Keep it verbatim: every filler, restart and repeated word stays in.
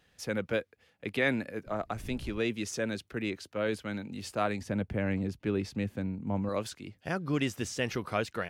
centre. But again, I think you leave your centres pretty exposed when your starting centre pairing is Billy Smith and Momirovski. How good is the Central Coast ground?